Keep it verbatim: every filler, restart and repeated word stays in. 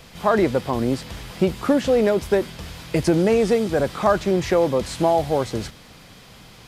Party of the Ponies, he crucially notes that it's amazing that a cartoon show about small horses